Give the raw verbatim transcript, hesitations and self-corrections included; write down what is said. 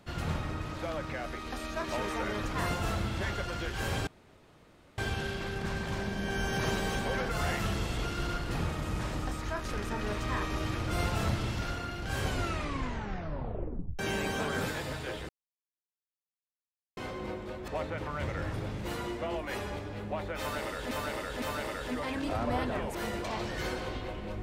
Solid copy. A structure is under attack. Take the position. Move into range. A structure is under attack. Getting clear. In position. Watch that perimeter. Follow me. Watch that perimeter. Perimeter. Perimeter. An enemy commander has been detected.